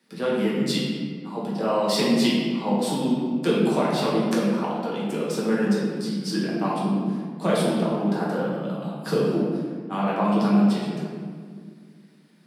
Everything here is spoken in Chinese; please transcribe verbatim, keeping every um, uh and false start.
比较严谨，然后比较先进，然后速度更快、效率更好的一个身份认证的机制，来帮助快速导入它的呃客户，然后来帮助他们解决